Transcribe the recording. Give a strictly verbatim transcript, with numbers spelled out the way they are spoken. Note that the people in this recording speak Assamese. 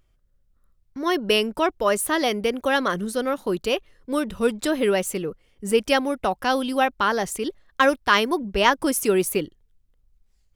মই বেংকৰ পইচা লেনদেন কৰা মানুহজনৰ সৈতে মোৰ ধৈৰ্য্য হেৰুৱাইছিলোঁ যেতিয়া মোৰ টকা উলিওৱাৰ পাল আছিল আৰু তাই মোক বেয়াকৈ চিঞৰিছিল।